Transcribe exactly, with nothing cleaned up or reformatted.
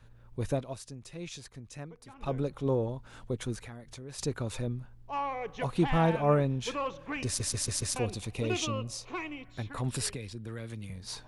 with that ostentatious contempt of public law which was characteristic of him, occupied Orange, dismantled fortifications, and confiscated the revenues.